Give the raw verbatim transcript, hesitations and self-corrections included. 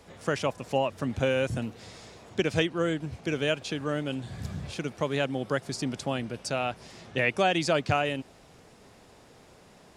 fresh off the flight from Perth, and a bit of heat room, bit of altitude room, and should have probably had more breakfast in between. But uh, yeah, glad he's okay. And